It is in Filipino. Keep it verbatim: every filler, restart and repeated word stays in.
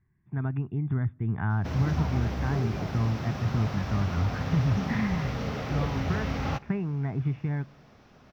na maging interesting at worth of your time itong episode na to, no? So, first thing na isi-share